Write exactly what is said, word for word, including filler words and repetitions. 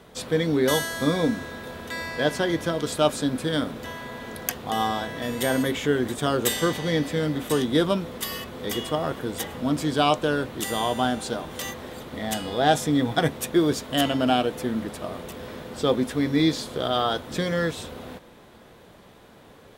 Spinning wheel, boom. That's how you tell the stuff's in tune. Uh, and you got to make sure the guitars are perfectly in tune before you give them a guitar, because once he's out there, he's all by himself. And the last thing you want to do is hand him an out-of-tune guitar. So between these uh, tuners,